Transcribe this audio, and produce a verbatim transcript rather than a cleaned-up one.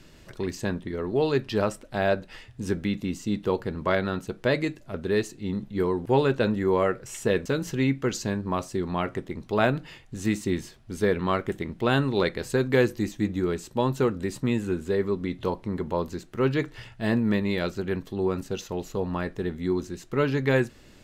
send to your wallet, just add the B T C token Binance Pegit address in your wallet and you are set. And three percent massive marketing plan. This is their marketing plan. Like I said, guys, this video is sponsored. This means that they will be talking about this project and many other influencers also might review this project, guys.